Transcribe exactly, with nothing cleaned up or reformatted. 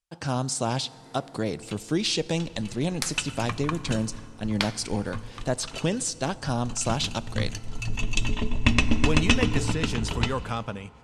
com slash upgrade for free shipping and three sixty-five day returns on your next order. That's quince.com slash upgrade. When you make decisions for your company,